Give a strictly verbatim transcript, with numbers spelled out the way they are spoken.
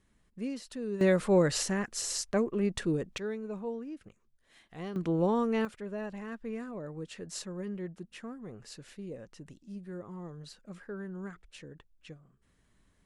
These two therefore sat stoutly to it during the whole evening, and long after that happy hour which had surrendered the charming Sophia to the eager arms of her enraptured John.